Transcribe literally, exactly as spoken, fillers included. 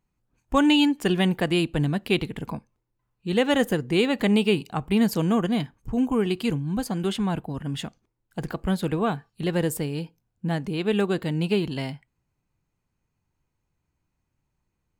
பொன்னியின் செல்வன் கதையை இப்போ நம்ம கேட்டுக்கிட்டு இருக்கோம். இளவரசர் தேவ கன்னிகை அப்படின்னு சொன்ன உடனே பூங்குழலிக்கு ரொம்ப சந்தோஷமாக இருக்கும். ஒரு நிமிஷம் அதுக்கப்புறம் சொல்லுவா, இளவரசே, நான் தேவலோக கன்னிகை இல்லை.